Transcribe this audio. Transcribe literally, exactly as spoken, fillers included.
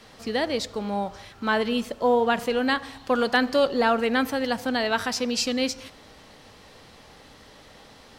Ciudades como Madrid o Barcelona, por lo tanto, la ordenanza de la zona de bajas emisiones